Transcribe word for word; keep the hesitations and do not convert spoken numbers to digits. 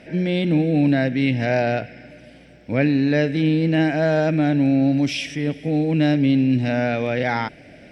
يؤمنون بها والذين آمنوا مشفقون منها ويعلمون